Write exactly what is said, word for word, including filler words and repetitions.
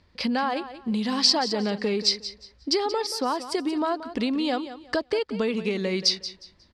देखनाइ निराशाजनक अछि जे हमर स्वास्थ्य बीमाक प्रीमियम कतेक बढ़ि गेल अछि।